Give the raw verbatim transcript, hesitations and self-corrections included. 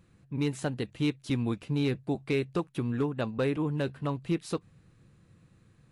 មានសន្តិភាពជាមួយគ្នាពួកគេទុកចំនួនដើម្បីរស់នៅក្នុងភាពសុខ